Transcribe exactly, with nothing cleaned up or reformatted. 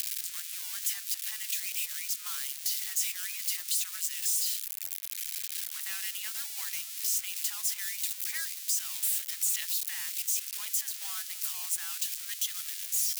where he will attempt to penetrate Harry's mind as Harry attempts to resist. Without any other warning, Snape tells Harry to prepare himself and steps back as he points his wand and calls out Legilimens.